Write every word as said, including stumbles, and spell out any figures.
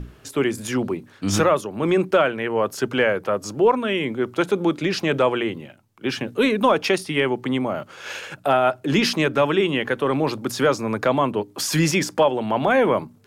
история с Дзюбой. Угу. Сразу, моментально его отцепляют от сборной. То есть, это будет лишнее давление. Лишнее... Ну, отчасти я его понимаю. А, лишнее давление, которое может быть связано на команду в связи с Павлом Мамаевым,